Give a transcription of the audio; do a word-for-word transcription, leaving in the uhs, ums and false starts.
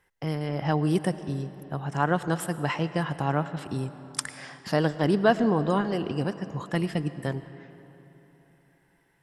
آآ هويتك إيه؟ لو هتعرّف نَفْسك بحاجة هتعرّفها في إيه؟ فالغريب بقى في الموضوع إن الإجابات كانت مختلفة جدًا.